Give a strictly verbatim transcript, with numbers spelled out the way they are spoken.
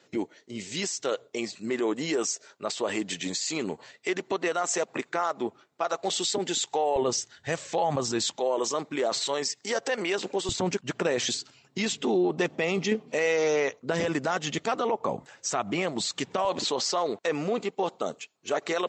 invista em melhorias na sua rede de ensino, ele poderá ser aplicado para a construção de escolas, reformas de escolas, ampliações e até mesmo construção de, de creches. Isto depende é, da realidade de cada local. Sabemos que tal absorção é muito importante, já que ela